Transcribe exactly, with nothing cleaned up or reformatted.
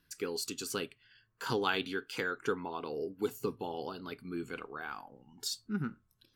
skills to just like collide your character model with the ball and like move it around. Mm-hmm.